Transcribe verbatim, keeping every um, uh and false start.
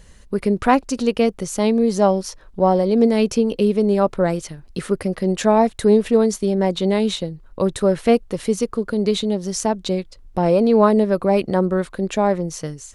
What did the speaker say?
We can practically get the same results while eliminating even the operator, if we can contrive to influence the imagination or to affect the physical condition of the subject by any one of a great number of contrivances.